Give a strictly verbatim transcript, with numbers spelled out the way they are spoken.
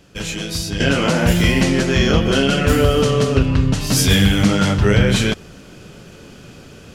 Precious cinema, king of the open road. Cinema, precious.